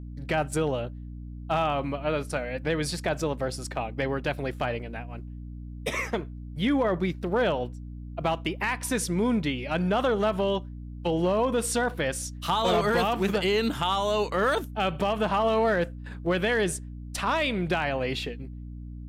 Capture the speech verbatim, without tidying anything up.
Godzilla. Um, oh, sorry, there was just Godzilla versus Kong. They were definitely fighting in that one. You are be thrilled about the Axis Mundi, another level below the surface, Hollow Earth within the, Hollow Earth, above the Hollow Earth, where there is time dilation.